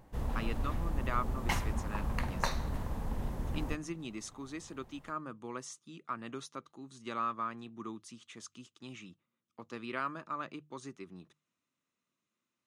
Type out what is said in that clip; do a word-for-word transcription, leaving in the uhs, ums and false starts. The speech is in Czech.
a jednoho nedávno vysvěceného kněze. V intenzivní diskuzi se dotýkáme bolestí a nedostatků vzdělávání budoucích českých kněží. Otevíráme ale i pozitivní.